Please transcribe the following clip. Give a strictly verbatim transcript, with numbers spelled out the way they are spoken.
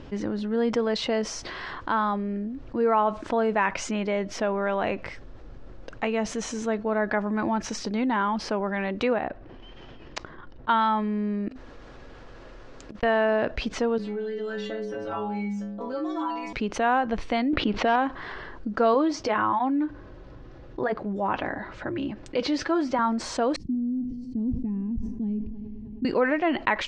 It was really delicious. Um, we were all fully vaccinated, so we were like, I guess this is like what our government wants us to do now, so we're gonna do it. Um, the pizza was really delicious, as always. Illuminati's pizza, the thin pizza, goes down like water for me. It just goes down so smooth, so fast. Like, we ordered an extra